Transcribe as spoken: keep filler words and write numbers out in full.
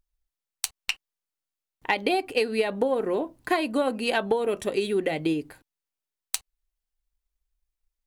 Adek ewi aboro ka igo gi aboro to iyudo adek.